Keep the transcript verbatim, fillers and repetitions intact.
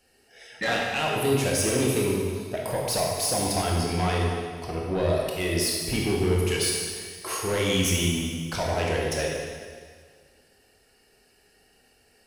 Out of interest, the only thing that crops up sometimes in my kind of work is people who have just crazy carbohydrate intake.